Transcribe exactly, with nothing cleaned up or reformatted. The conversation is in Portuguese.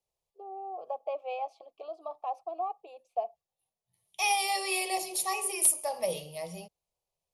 do, da T V assistindo Quilos Mortais comendo uma pizza. Eu e ele, a gente faz isso também. A gente